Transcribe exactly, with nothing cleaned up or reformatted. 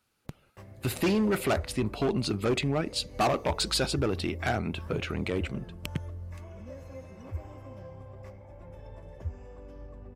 The theme reflects the importance of voting rights, ballot box accessibility, and voter engagement.